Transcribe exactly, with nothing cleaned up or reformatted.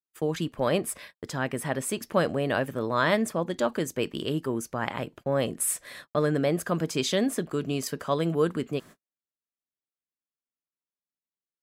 forty points. The Tigers had a six-point win over the Lions, while the Dockers beat the Eagles by eight points. While in the men's competition, some good news for Collingwood with Nick